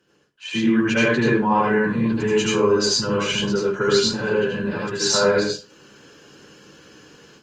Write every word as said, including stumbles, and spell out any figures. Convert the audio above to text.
She rejected modern individualist notions of personhood and emphasized